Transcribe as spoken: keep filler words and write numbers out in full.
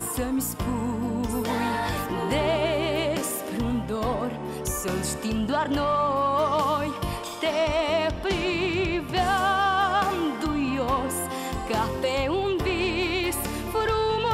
Să-mi spui despre un dor, să-l știm doar noi. Te priveam duios ca pe un